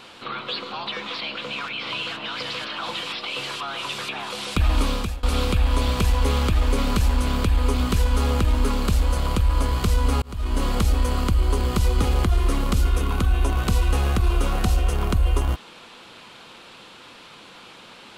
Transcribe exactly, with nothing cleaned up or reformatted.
Groups of altered state theory see hypnosis as an altered state of mind for trance.